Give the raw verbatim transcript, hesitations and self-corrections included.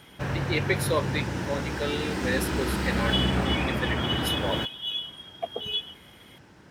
The apex of the conical meniscus cannot be definitely small.